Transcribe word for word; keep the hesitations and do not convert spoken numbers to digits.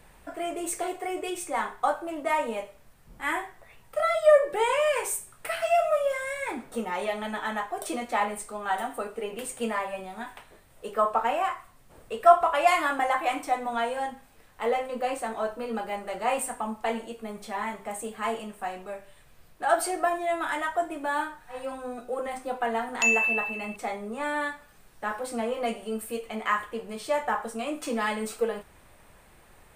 three days, kahit three days lang, oatmeal diet. Ha? Try your best! Kaya mo yan! Kinaya nga ng anak ko, china-challenge ko nga lang for three days, kinaya niya nga. Ikaw pa kaya? Ikaw pa kaya nga, malaki ang tiyan mo ngayon. Alam nyo guys, ang oatmeal maganda guys sa pampaliit ng tiyan kasi high in fiber. Na-obserbahan nyo naman anak ko, di ba? Yung unas niya pa lang na ang laki-laki ng tiyan niya. Tapos ngayon, nagiging fit and active na siya. Tapos ngayon, challenge ko lang.